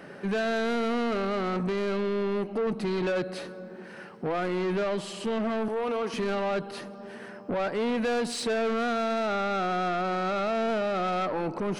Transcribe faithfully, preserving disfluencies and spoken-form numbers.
ذنب قتلت وإذا الصحف نشرت وإذا السماء كشطت